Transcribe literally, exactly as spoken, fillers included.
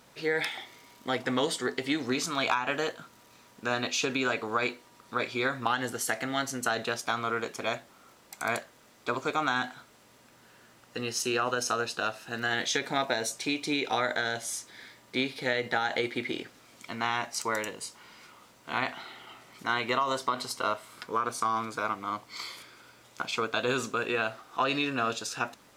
here, like the most, if you recently added it, then it should be like right right here. Mine is the second one since I just downloaded it today. Alright, double click on that. Then you see all this other stuff, and then it should come up as T T R S D K dot app, and that's where it is. Alright, now you get all this bunch of stuff, a lot of songs, I don't know, not sure what that is, but yeah, all you need to know is just have to